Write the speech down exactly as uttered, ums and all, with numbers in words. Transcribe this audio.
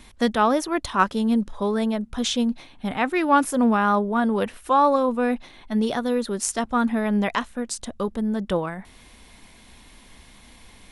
The dollies were talking and pulling and pushing, and every once in a while one would fall over and the others would step on her in their efforts to open the door.